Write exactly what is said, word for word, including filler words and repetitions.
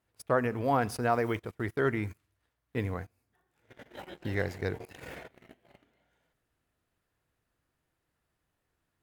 starting at one, so now they wait till three thirty. Anyway, you guys get it.